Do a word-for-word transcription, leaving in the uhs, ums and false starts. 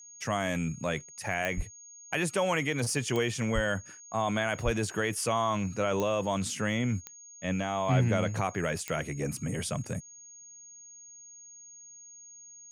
try and like tag. I just don't want to get in a situation where, oh man, I played this great song that I love on stream, and now mm-hmm. I've got a copyright strike against me or something.